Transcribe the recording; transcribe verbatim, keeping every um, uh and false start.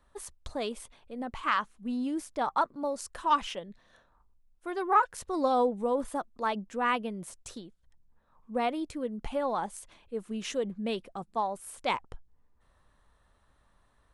place in the path, we used the utmost caution, for the rocks below rose up like dragons' teeth, ready to impale us if we should make a false step.